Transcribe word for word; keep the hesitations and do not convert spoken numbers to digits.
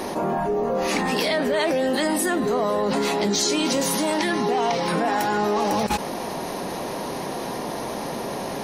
Yeah, they're invincible, and she just in the background.